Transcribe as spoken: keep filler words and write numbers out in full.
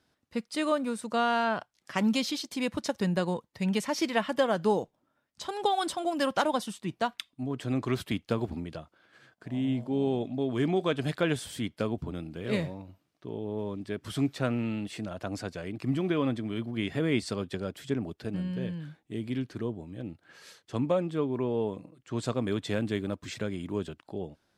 백지건 교수가 간 게 씨씨티비에 포착된다고 된 게 사실이라 하더라도 천공은 천공대로 따로 갔을 수도 있다? 뭐 저는 그럴 수도 있다고 봅니다. 그리고 어... 뭐 외모가 좀 헷갈렸을 수 있다고 보는데요. 예. 또 이제 부승찬 씨나 당사자인 김종대 의원은 지금 외국에 해외에 있어서 제가 취재를 못했는데 음. 얘기를 들어보면 전반적으로 조사가 매우 제한적이거나 부실하게 이루어졌고